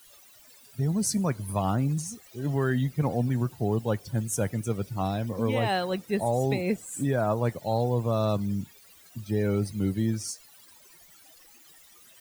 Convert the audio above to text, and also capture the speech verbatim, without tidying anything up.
They almost seem like Vines, where you can only record like ten seconds of a time, or yeah, like, like disc all, space. Yeah, like all of um, J O's movies.